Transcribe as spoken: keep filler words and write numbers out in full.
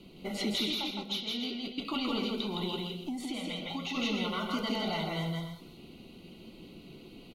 Si citano uccelli e piccoli roditori, insieme ai cuccioli neonati delle renne.